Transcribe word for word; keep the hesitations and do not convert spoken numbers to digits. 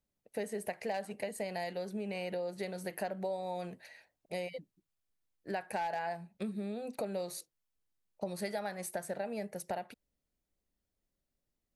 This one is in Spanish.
pues esta clásica escena de los mineros llenos de carbón, eh, la cara, ujú, con los, ¿cómo se llaman estas herramientas para